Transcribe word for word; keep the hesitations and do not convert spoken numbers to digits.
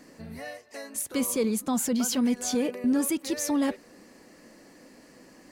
Spécialistes en solutions métiers, nos équipes sont là